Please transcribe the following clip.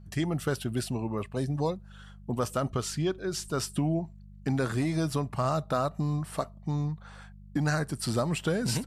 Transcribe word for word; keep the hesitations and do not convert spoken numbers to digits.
themenfest, wir wissen, worüber wir sprechen wollen. Und was dann passiert ist, dass du in der Regel so ein paar Daten, Fakten, Inhalte zusammenstellst mhm.